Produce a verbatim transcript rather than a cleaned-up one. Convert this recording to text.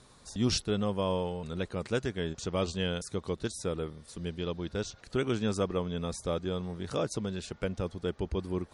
Już trenował lekką atletykę i przeważnie skokotyczce, ale w sumie wielobój też. Któregoś dnia zabrał mnie na stadion, mówi, chodź, co będzie się pętał tutaj po podwórku.